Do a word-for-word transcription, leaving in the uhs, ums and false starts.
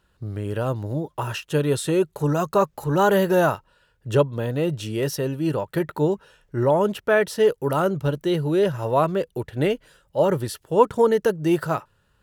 मेरा मुँह आश्चर्य से खुला का खुला रह गया जब मैंने G S L V rocket को लॉन्चपैड से उड़ान भरते हुए हवा में उठने और विस्फोट होने तक देखा।